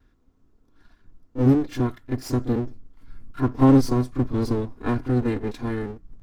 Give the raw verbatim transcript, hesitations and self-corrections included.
Lynch Chuck accepted Karponosov's proposal after they retired.